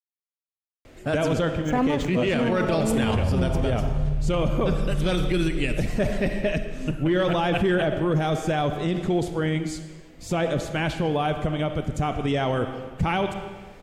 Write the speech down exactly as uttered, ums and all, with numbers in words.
That's that was our communication. Yeah, we're adults now, so that's about, yeah. so, that's about as good as it gets. We are live here at Brewhouse South in Cool Springs, site of Smash Roll Live coming up at the top of the hour. Kyle